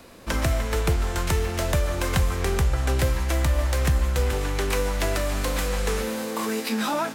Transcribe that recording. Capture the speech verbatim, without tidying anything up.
Quaking heart